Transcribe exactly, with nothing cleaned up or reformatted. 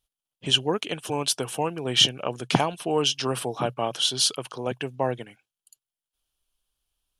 His work influenced the formulation of the Calmfors-Driffill hypothesis of collective bargaining.